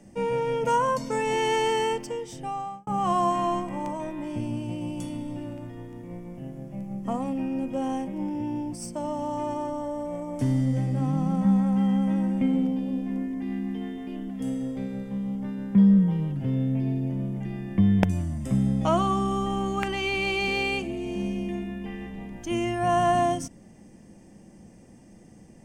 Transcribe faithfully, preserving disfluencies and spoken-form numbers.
The British Army on the banks of the Nile. Oh, Willie, dearest.